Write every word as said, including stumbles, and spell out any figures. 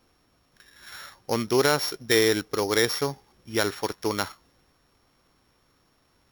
Honduras de El Progreso y Al Fortuna.